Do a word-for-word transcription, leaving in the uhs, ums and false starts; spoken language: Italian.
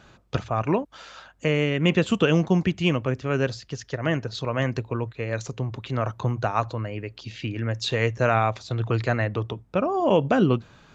per farlo. E mi è piaciuto, è un compitino perché ti fa vedere che chiaramente è solamente quello che era stato un pochino raccontato nei vecchi film, eccetera, facendo qualche aneddoto, però bello